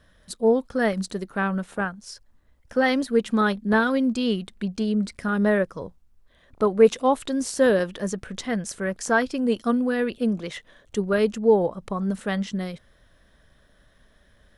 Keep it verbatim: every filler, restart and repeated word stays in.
all claims to the crown of France, claims which might now indeed be deemed chimerical, but which often served as a pretence for exciting the unwary English to wage war upon the French nation.